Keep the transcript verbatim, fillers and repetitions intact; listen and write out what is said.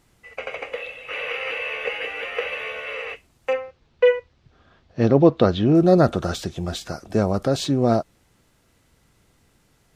ロボットはじゅうななと出してきました。では私は